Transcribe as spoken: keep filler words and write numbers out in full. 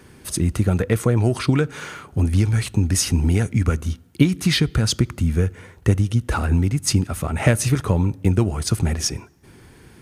Ethik an der F O M-Hochschule und wir möchten ein bisschen mehr über die ethische Perspektive der digitalen Medizin erfahren. Herzlich willkommen in The Voice of Medicine.